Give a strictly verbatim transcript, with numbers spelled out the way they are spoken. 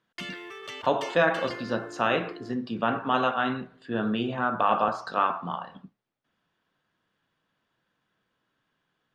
Hauptwerk aus dieser Zeit sind die Wandmalereien für Meher Babas Grabmal.